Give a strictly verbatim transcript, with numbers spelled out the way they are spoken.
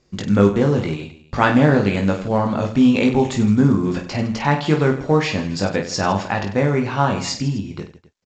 mobility, primarily in the form of being able to move tentacular portions of itself at very high speed.